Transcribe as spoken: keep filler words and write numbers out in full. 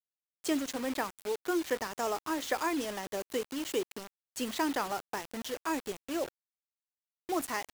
建筑成本涨幅更是达到了二十二年来的最低水平，仅上涨了 百分之二点六。木材